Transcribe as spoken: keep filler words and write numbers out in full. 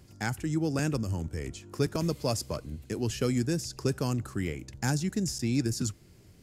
After you will land on the homepage, click on the plus button. It will show you this. Click on Create. As you can see, this is